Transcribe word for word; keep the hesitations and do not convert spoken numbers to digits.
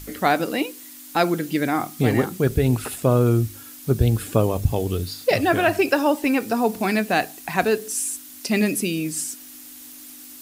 privately, I would have given up. Yeah, we're, we're being faux, we're being faux upholders. Yeah, no, but I think the whole thing, of the whole point of that, habits, tendencies,